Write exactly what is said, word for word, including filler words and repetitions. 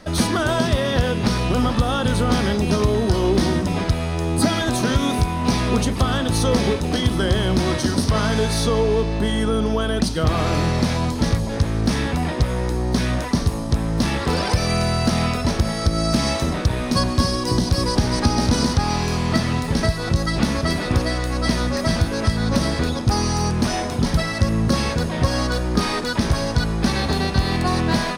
my head when my blood is running cold. Tell me the truth, would you find it so appealing? Would you find it so appealing when it's gone?